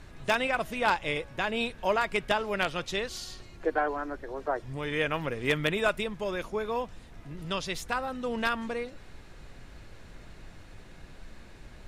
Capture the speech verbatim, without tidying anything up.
Dani García. Eh, Dani, hola, ¿qué tal? Buenas noches. ¿Qué tal? Buenas noches, ¿cómo estáis? Muy bien, hombre. Bienvenido a Tiempo de Juego. Nos está dando un hambre.